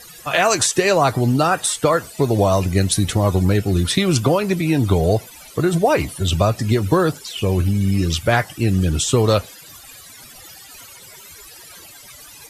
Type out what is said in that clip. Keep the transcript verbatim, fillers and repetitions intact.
Uh, Alex Stalock will not start for the Wild against the Toronto Maple Leafs. He was going to be in goal, but his wife is about to give birth, so he is back in Minnesota.